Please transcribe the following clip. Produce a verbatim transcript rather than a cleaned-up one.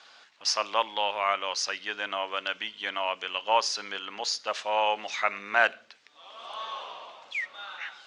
وصلى الله على سيدنا ونبينا بالقاسم المصطفى محمد